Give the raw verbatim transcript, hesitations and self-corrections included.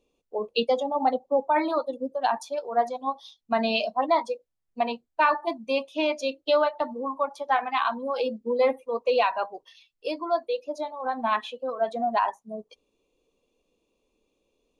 এটা যেন মানে প্রপারলি ওদের ভিতর আছে, ওরা যেন মানে হয় না যে মানে কাউকে দেখে যে কেউ একটা ভুল করছে তার মানে আমিও এই ভুলের ফ্লোতেই আগাবো, এগুলো দেখে যেন ওরা না শিখে, ওরা যেন রাজনৈতিক